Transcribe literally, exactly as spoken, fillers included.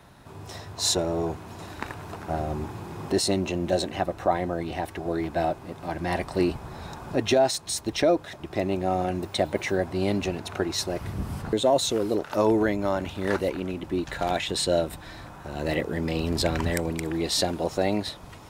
So um, this engine doesn't have a primer you have to worry about. It automatically adjusts the choke depending on the temperature of the engine. It's pretty slick. There's also a little O-ring on here that you need to be cautious of, uh, that it remains on there when you reassemble things.